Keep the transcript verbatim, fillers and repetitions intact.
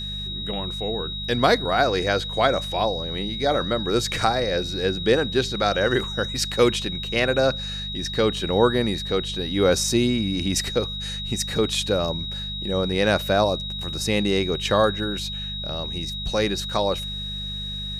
going forward. And Mike Riley has quite a following. I mean, you got to remember, this guy has, has been just about everywhere. He's coached in Canada. He's coached in Oregon. He's coached at U S C. He's co- he's coached, um, you know, in the N F L for the San Diego Chargers. Um, he's played his college